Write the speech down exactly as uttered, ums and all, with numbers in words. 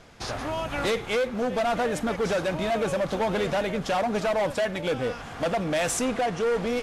एक एक मूव बना था जिसमें कुछ अर्जेंटीना के समर्थकों के लिए था, लेकिन चारों के चारों ऑफसाइड निकले थे। मतलब मेसी का जो भी